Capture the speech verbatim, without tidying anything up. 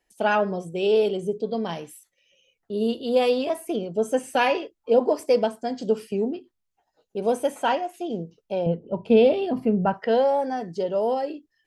traumas deles e tudo mais. E, e aí, assim, você sai... Eu gostei bastante do filme, e você sai assim, é, ok, é um filme bacana, de herói,